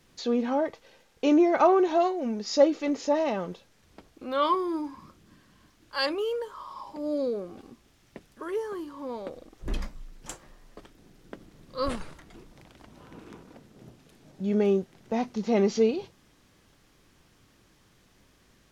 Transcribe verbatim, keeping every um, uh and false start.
sweetheart, in your own home, safe and sound. No, I mean home. Really home. Ugh. You mean back to Tennessee?